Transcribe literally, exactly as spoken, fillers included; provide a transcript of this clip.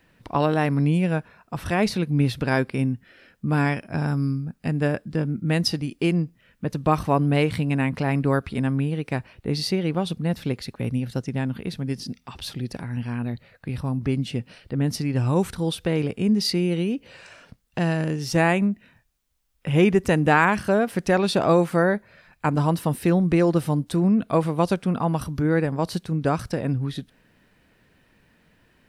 op allerlei manieren afgrijselijk misbruik in. Maar um, en de, de mensen die in met de Bhagwan meegingen naar een klein dorpje in Amerika. Deze serie was op Netflix. Ik weet niet of dat die daar nog is, maar dit is een absolute aanrader. Kun je gewoon bingen. De mensen die de hoofdrol spelen in de serie uh, zijn heden ten dagen, vertellen ze over, aan de hand van filmbeelden van toen, over wat er toen allemaal gebeurde en wat ze toen dachten en hoe ze...